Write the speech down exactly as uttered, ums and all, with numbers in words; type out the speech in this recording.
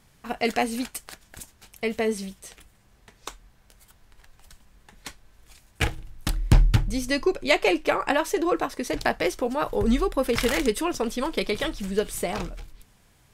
Elle passe vite. Elle passe vite. dix de coupe. Il y a quelqu'un. Alors c'est drôle parce que cette papesse, pour moi, au niveau professionnel, j'ai toujours le sentiment qu'il y a quelqu'un qui vous observe.